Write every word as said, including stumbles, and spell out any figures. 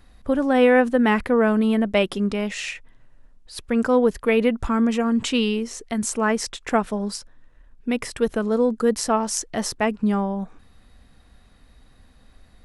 Put a layer of the macaroni in a baking dish. Sprinkle with grated Parmesan cheese and sliced truffles, mixed with a little good sauce espagnole.